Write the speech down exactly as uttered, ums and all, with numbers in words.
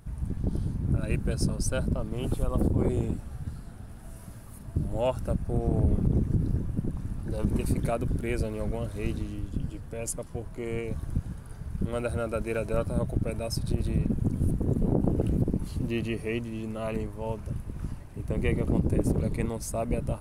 Aí, pessoal, certamente ela foi morta por... deve ter ficado presa em alguma rede de, de, de pesca, porque uma das nadadeiras dela estava com um pedaço de, de, de, de rede de nalha em volta. Então o que é que acontece? Para quem não sabe, a